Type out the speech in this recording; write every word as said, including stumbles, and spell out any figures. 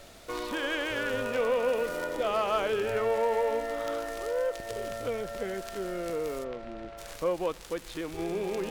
Вот почему